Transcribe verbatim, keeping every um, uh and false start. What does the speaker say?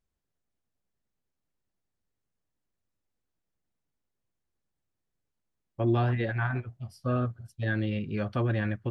والله أنا عندي قصة، بس يعني يعتبر يعني